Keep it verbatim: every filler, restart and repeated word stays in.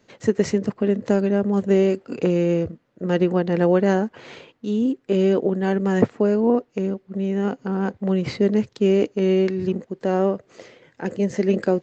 setecientos cuarenta gramos de eh, marihuana elaborada y eh, un arma de fuego eh, unida a municiones que el imputado, a quien se le incautó